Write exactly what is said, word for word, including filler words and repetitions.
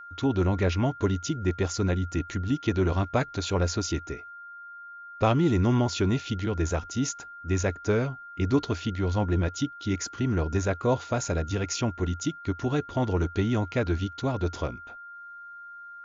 autour de l'engagement politique des personnalités publiques et de leur impact sur la société. Parmi les noms mentionnés figurent des artistes, des acteurs, et d'autres figures emblématiques qui expriment leur désaccord face à la direction politique que pourrait prendre le pays en cas de victoire de Trump.